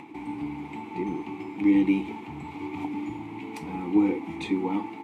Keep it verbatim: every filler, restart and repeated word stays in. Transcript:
didn't really uh, work too well.